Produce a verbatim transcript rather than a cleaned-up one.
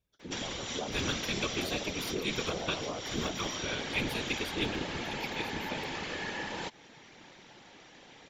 Wenn man kein doppelseitiges Klebeband hat, kann man auch äh, einseitiges nehmen und entsprechend weitermachen.